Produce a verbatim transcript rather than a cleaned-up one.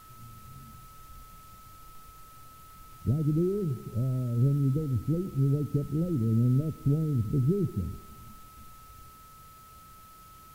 Like it is uh, when you go to sleep and you wake up later, and then that's one's position.